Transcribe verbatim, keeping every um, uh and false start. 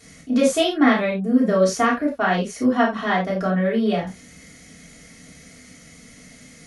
In the same manner do those sacrifice who have had the gonorrhea.